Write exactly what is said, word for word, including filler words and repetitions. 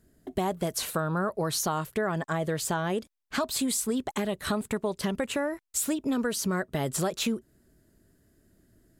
A bed that's firmer or softer on either side helps you sleep at a comfortable temperature. Sleep Number smart beds let you